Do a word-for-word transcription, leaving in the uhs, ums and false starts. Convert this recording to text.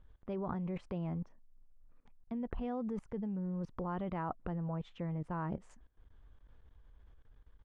they will understand. And the pale disk of the moon was blotted out by the moisture in his eyes.